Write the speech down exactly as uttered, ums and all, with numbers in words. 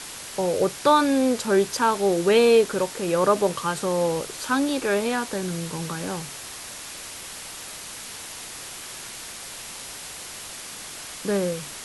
어 어떤 절차고 왜 그렇게 여러 번 가서 상의를 해야 되는 건가요? 네.